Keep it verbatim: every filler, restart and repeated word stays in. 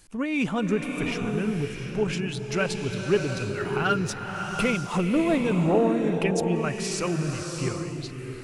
Three hundred fishwomen with bushes dressed with ribbons in their hands came hallooing and roaring against me like so many furies.